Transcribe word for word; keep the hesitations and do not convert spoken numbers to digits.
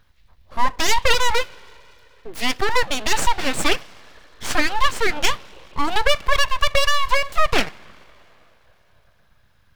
হতেই পারে যে কোনো বিদেশি ভাষায় সঙ্গে সঙ্গে অনুবাদ করে দিতে পারে এই যন্ত্রটা।